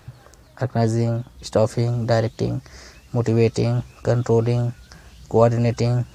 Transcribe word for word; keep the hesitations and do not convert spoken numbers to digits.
organizing, staffing, directing, motivating, controlling, coordinating,